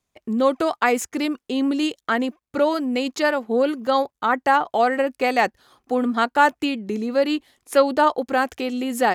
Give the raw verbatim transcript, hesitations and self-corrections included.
Noto ice cream इमली आनी pro nature whole गंव आटा ऑर्डर केल्यात पूण म्हाका ती डिलिव्हरी चवदा उपरांत केल्ली जाय.